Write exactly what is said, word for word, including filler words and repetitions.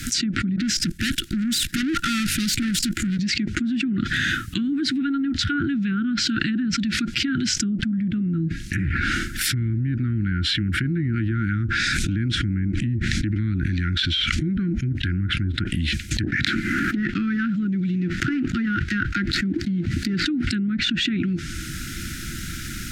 til politisk debat uden spin og fastlåste politiske positioner. Og hvis du forventer neutrale værter, så er det altså det forkerte sted, du lytter med. For mit navn er Simon Fending, og jeg er landsformand i Liberal Alliances Ungdom og Danmarksmester i debat. Ja, og jeg hedder Nicoline Brink, og jeg er aktiv i D S U, Danmarks Socialdemokrati.